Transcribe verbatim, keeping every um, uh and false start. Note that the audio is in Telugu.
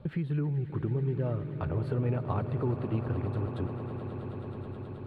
ఫీజులు మీ కుటుంబం మీద అనవసరమైన ఆర్థిక ఒత్తిడి కలిగించవచ్చు.